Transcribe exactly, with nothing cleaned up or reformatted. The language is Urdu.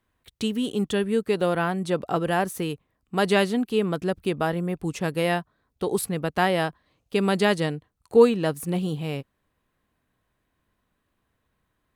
ٹی وی انٹرویو کے دوران جب ابرار سے مجاجن کے مطلب کے بارے میں پوچھا گیا تو اس نے بتایا کہ مجاجن کوئی لفظ نہیں ہے ۔